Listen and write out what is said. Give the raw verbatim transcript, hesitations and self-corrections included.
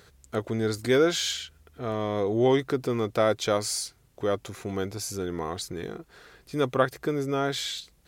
ако не разгледаш а, логиката на тая част, която в момента се занимаваш с нея, ти на практика не знаеш